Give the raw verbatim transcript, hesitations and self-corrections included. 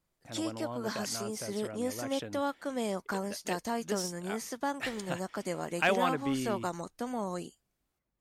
キー局が発信するニュースネットワーク名を冠したタイトルのニュース番組の中ではレギュラー放送が最も多い。